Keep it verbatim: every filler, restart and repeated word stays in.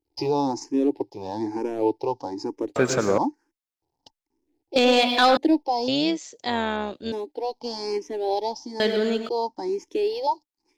¿Has tenido la oportunidad de viajar a otro país aparte de El Salvador? Eh, a otro país, ah, no, creo que El Salvador ha sido el único país que he ido.